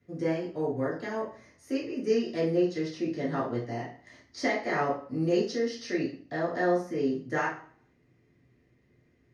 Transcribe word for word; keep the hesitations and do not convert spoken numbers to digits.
day or workout, C B D and Nature's Treat can help with that. Check out Nature's Treat L L C dot com.